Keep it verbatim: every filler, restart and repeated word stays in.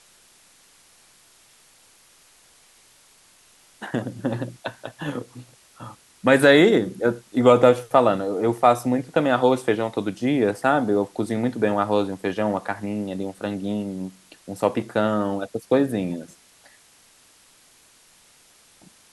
Mas aí, eu- igual eu tava te falando, eu, eu faço muito também arroz, feijão todo dia, sabe? Eu cozinho muito bem um arroz e um feijão, uma carninha ali, um franguinho, um salpicão, essas coisinhas.